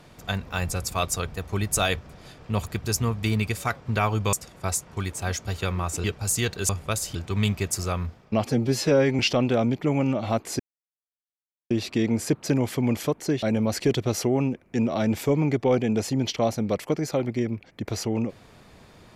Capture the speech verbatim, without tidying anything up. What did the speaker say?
ein Einsatzfahrzeug der Polizei. Noch gibt es nur wenige Fakten darüber, was Polizeisprecher Marcel hier passiert ist, was hielt Dominke zusammen. Nach dem bisherigen Stand der Ermittlungen hat sich gegen siebzehn Uhr fünfundvierzig eine maskierte Person in ein Firmengebäude in der Siemensstraße in Bad Friedrichshall begeben. Die Person